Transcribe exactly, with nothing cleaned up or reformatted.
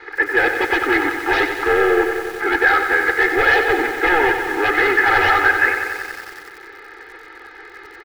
And yeah, typically we break gold to the downside in a big way, but we still remain kind of around that night.